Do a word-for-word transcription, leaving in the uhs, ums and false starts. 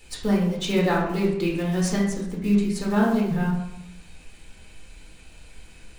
explained that she had outlived even her sense of the beauty surrounding her.